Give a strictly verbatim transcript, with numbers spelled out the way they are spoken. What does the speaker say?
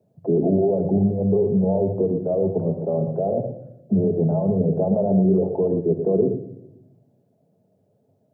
que hubo algún miembro no autorizado por nuestra bancada, ni de Senado, ni de Cámara, ni de los codirectores,